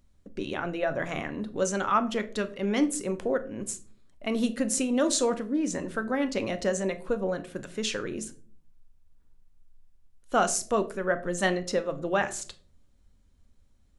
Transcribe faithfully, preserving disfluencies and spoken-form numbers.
B, on the other hand, was an object of immense importance, and he could see no sort of reason for granting it as an equivalent for the fisheries. Thus spoke the representative of the West.